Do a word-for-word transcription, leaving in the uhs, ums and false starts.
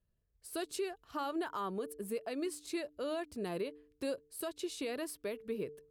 سۄ چھِ ہاونہٕ آمٕژ زِ أمِس چھِ ٲٹھ نَرِ تہٕ سۄ چھِ شیرَس پٮ۪ٹھ بِہِتھ۔